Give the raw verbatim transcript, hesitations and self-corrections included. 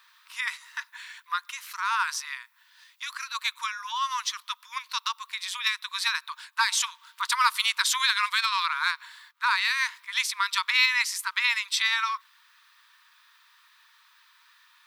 Che... Ma che frase! Io credo che quell'uomo a un certo punto, dopo che Gesù gli ha detto così, ha detto: dai su, facciamola finita subito che non vedo l'ora, eh. Dai, eh, che lì si mangia bene, si sta bene in cielo.